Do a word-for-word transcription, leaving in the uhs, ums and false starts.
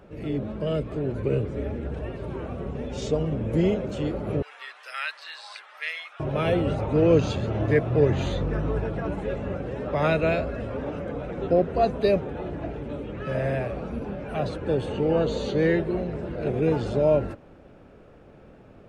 e Pantuban. São vinte unidades, vem mais doze depois, para poupar tempo. É, as pessoas chegam e resolvem.